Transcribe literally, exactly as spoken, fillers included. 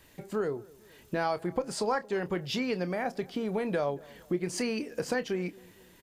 through. Now if we put the selector and put G in the master key window, we can see essentially